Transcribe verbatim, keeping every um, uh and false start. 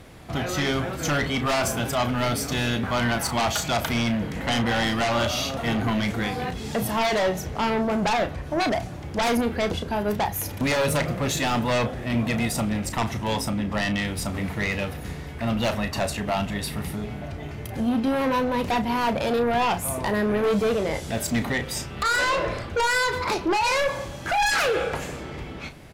For two, turkey breast that's oven roasted, butternut squash stuffing, cranberry relish, and homemade gravy. It's hard as um, one bite. I love it. Why is New Crepe Chicago's best? We always like to push the envelope and give you something that's comfortable, something brand new, something creative, and they'll definitely test your boundaries for food. You do it unlike I've had anywhere else, and I'm really digging it. That's New Crepes. I love New Crepes!